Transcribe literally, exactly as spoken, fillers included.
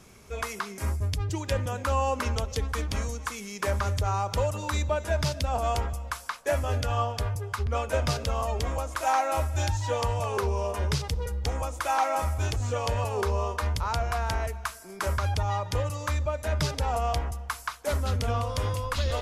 To them no know me, no check the beauty. Them a talk about we, but them a know. Them a know, no them a know. Who a star of the show? Who a star of the show? Alright, them a talk about we, but them a know. Them a know.